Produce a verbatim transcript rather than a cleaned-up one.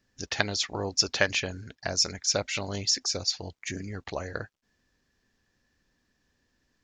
the tennis world's attention as an exceptionally successful junior player.